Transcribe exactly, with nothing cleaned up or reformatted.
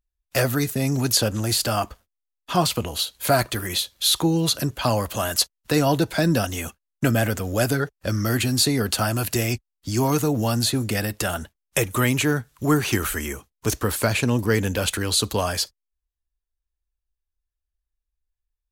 everything would suddenly stop. Hospitals, factories, schools, and power plants, they all depend on you. No matter the weather, emergency, or time of day, you're the ones who get it done. At Grainger, we're here for you with professional-grade industrial supplies.